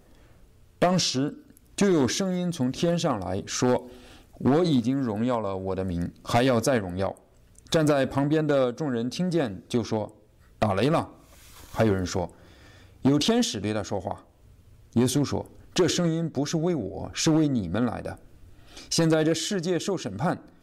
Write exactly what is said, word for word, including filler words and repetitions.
当时就有声音从天上来说：“我已经荣耀了我的名，还要再荣耀。”站在旁边的众人听见，就说：“打雷了。”还有人说：“有天使对他说话。”耶稣说：“这声音不是为我，是为你们来的。现在这世界受审判，